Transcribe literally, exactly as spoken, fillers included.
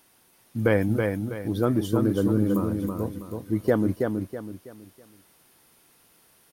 Ben, ben, ben usando il suo medaglione magico, richiama, richiama, richiama, richiama, richiama.